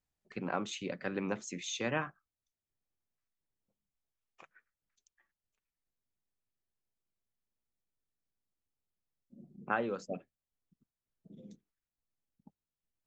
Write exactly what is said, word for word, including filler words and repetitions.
ممكن امشي اكلم نفسي في الشارع. ايوه صح.